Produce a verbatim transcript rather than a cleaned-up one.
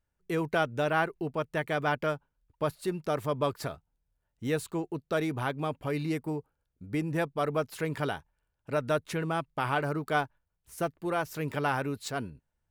एउटा दरार उपत्यकाबाट पश्चिमतर्फ बग्छ, यसको उत्तरी भागमा फैलिएको विन्ध्य पर्वत शृङ्खला र दक्षिणमा पाहाडहरूका सतपुरा शृङ्खलाहरू छन्।